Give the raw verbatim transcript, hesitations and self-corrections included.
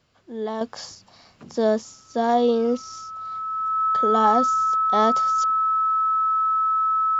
likes the science class at